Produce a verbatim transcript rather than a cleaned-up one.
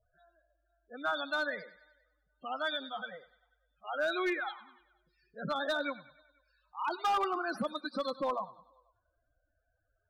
എല്ലാം കണ്ടാലേ തല കണ്ടാലേ ഹല്ലേലൂയ. ഏതായാലും ആത്മാവുള്ളവനെ സംബന്ധിച്ചിടത്തോളം